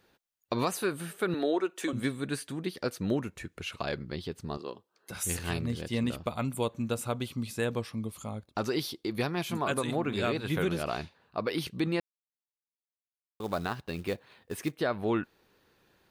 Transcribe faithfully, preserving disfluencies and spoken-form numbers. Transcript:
Aber was für, für ein Modetyp, und wie würdest du dich als Modetyp beschreiben, wenn ich jetzt mal so Das kann ich dir nicht darf. beantworten, das habe ich mich selber schon gefragt. Also ich, wir haben ja schon mal also über ich, Mode geredet, ja, fällt mir gerade ein. Aber ich bin jetzt darüber nachdenke, es gibt ja wohl